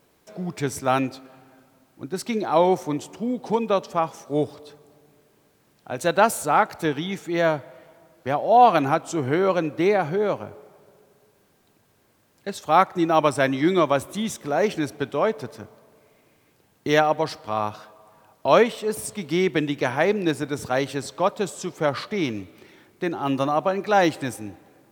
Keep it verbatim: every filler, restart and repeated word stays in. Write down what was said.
gutes Land. Und es ging auf und trug hundertfach Frucht. Als er das sagte, rief er, wer Ohren hat zu hören, der höre. Es fragten ihn aber seine Jünger, was dies Gleichnis bedeutete. Er aber sprach, euch ist gegeben, die Geheimnisse des Reiches Gottes zu verstehen, den anderen aber in Gleichnissen,